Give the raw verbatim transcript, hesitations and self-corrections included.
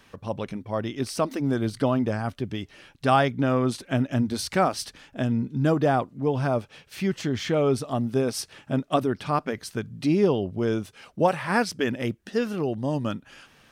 Republican Party is something that is going to have to be diagnosed and, and discussed. And no doubt we'll have future shows on this and other topics that deal with what has been a pivotal moment